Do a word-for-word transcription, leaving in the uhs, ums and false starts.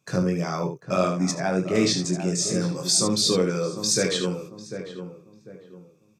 coming out, uh, these allegations against him of some sort of sexual, sexual, sexual.